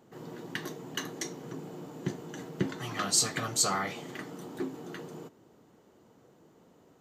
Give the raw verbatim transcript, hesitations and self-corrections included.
Hang on a second, I'm sorry.